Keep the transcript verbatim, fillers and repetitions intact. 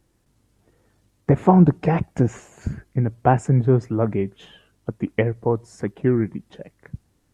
They found a cactus in a passenger's luggage at the airport's security check.